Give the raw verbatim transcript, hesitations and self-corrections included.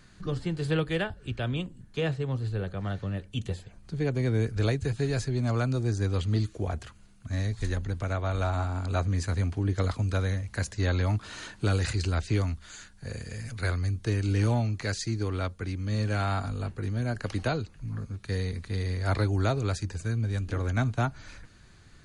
conscientes de lo que era y también qué hacemos desde la Cámara con el I T C. Tú fíjate que de, de la I T C ya se viene hablando desde dos mil cuatro. Eh, que ya preparaba la, la Administración Pública, la Junta de Castilla y León, la legislación. Eh, realmente León, que ha sido la primera la primera capital que, que ha regulado las I T C mediante ordenanza,